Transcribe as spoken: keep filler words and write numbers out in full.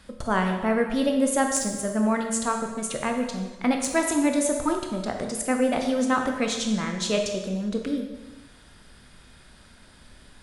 Reply by repeating the substance of the morning's talk with Mister Egerton, and expressing her disappointment at the discovery that he was not the Christian man she had taken him to be.